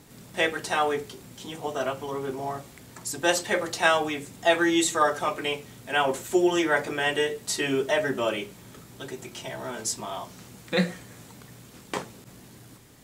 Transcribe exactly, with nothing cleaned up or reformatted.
paper towel we've... Can you hold that up a little bit more? It's the best paper towel we've ever used for our company, and I would fully recommend it to everybody. Look at the camera and smile.